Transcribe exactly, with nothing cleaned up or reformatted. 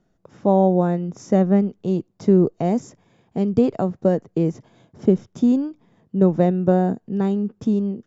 four one seven eight two S and date of birth is fifteen November nineteen